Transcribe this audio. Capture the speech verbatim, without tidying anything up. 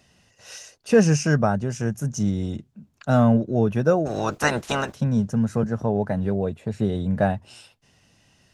确实是吧，就是自己，嗯，我觉得我在你听了听你这么说之后，我感觉我确实也应该。